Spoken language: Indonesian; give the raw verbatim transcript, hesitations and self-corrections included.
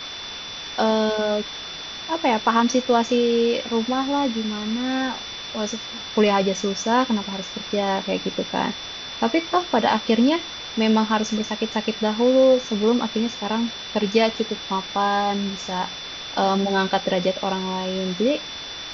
Eee, apa ya, paham situasi rumah lah gimana, maksud kuliah aja susah kenapa harus kerja, kayak gitu kan. Tapi toh pada akhirnya memang harus bersakit-sakit dahulu sebelum akhirnya sekarang kerja cukup mapan, bisa, eee, mengangkat derajat orang lain. Jadi